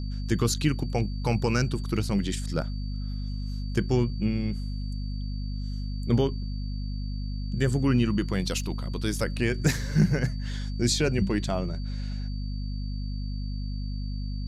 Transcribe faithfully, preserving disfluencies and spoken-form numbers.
tylko z kilku komponentów, które są gdzieś w tle. Typu... Mm, no bo ja w ogóle nie lubię pojęcia sztuka, bo to jest takie... to jest średnio policzalne.